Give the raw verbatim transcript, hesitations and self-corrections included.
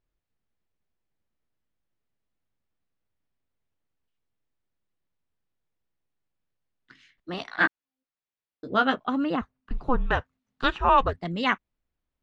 ไม่อะ หรือว่าแบบ อ้อ ไม่อยากเป็นคนแบบ ก็ชอบอะ แต่ไม่อยาก